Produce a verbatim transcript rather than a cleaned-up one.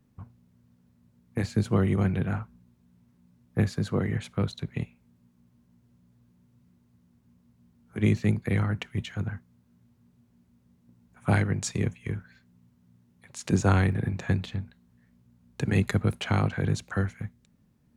This is where you ended up. This is where you're supposed to be. Who do you think they are to each other? The vibrancy of youth, its design and intention. The makeup of childhood is perfect.